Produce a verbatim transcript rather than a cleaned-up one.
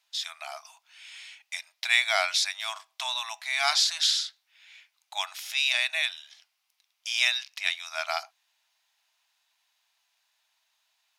Entrega al Señor todo lo que haces, confía en Él y Él te ayudará.